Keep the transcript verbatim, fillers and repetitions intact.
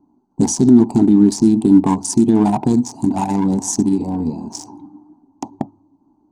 The signal can be received in both Cedar Rapids and Iowa City areas.